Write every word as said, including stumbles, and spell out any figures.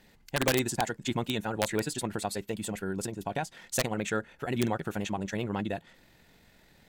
Hey everybody, this is Patrick, Chief Monkey and founder of Wall Street Oasis. Just wanted to first off say thank you so much for listening to this podcast. Second, I want to make sure for any of you in the market for financial modeling training, remind you that